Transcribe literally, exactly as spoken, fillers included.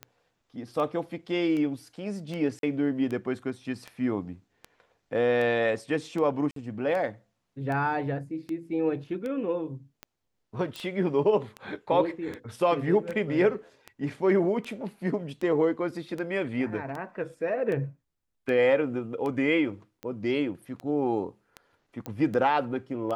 Que, só que eu fiquei uns quinze dias sem dormir depois que eu assisti esse filme. É, você já assistiu A Bruxa de Blair? Já, já assisti sim, o antigo e o novo. O antigo e o novo? Qual que... Eu só vi o primeiro e foi o último filme de terror que eu assisti na minha vida. Caraca, sério? Sério, odeio, odeio. Fico, fico vidrado naquilo lá.